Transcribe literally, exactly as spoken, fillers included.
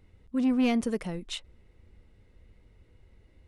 Will you re-enter the coach?